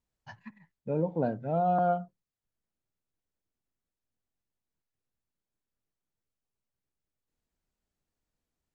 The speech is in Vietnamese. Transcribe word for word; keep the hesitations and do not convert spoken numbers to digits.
Đôi lúc là nó